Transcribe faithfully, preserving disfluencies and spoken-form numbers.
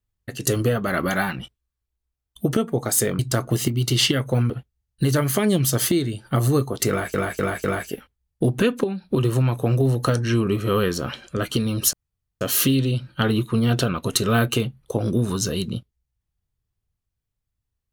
akitembea barabarani. Upepo ukasema, nitakuthibitishia kwamba nitamfanya msafiri avue koti lake lake lake lake. Upepo ulivuma kwa nguvu kadri ulivyoweza, lakini msafiri alijikunyata na koti lake kwa nguvu zaidi.